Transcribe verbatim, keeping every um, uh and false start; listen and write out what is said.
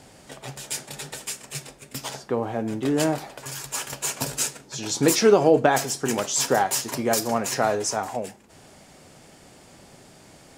Let's go ahead and do that. So just make sure the whole back is pretty much scratched if you guys want to try this at home.